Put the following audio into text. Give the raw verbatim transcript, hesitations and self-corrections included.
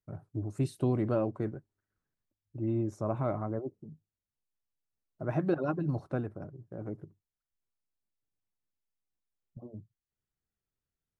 وفي ستوري بقى وكده. دي الصراحة عجبتني. أنا بحب الألعاب المختلفة يعني، فيها فكرة. مم.